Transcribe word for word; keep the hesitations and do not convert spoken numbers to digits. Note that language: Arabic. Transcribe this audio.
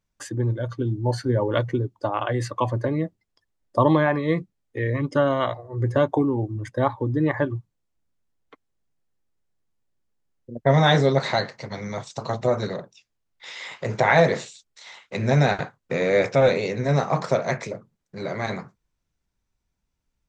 بين الاكل المصري او الاكل بتاع اي ثقافه تانية، طالما يعني ايه إيه، انت بتاكل ومرتاح والدنيا حلوه. أنا كمان عايز اقول لك حاجه كمان افتكرتها دلوقتي. انت عارف ان انا آه، طيب ان انا اكتر اكله للامانه